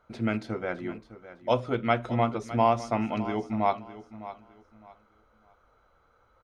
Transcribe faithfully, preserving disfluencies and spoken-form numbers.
sentimental value. Also, it might command a small sum on the open market.